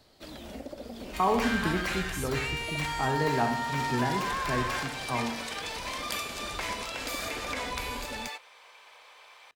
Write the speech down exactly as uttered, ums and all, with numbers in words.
Augenblicklich leuchteten alle Lampen gleichzeitig auf.